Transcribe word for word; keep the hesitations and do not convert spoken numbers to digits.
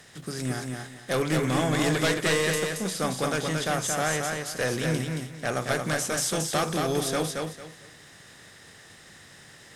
cozinhar. É o limão e ele vai ter essa função. Quando a gente assar essa costelinha, ela vai começar a soltar do osso. É o